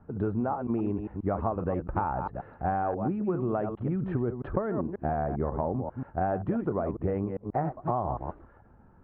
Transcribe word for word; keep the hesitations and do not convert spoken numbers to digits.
does not mean your holiday pad. Uh, we would like you to return uh, your home, uh, do the right thing, F off.